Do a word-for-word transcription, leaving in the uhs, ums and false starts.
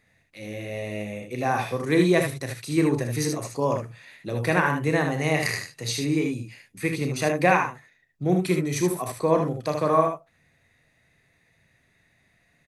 آه، إلى حرية في التفكير وتنفيذ الأفكار. لو كان عندنا مناخ تشريعي وفكري مشجع، ممكن نشوف أفكار مبتكرة